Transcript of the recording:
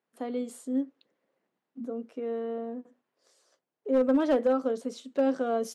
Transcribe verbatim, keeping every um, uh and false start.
installée ici. Donc, heu et bah, moi j'adore, c'est super, heu,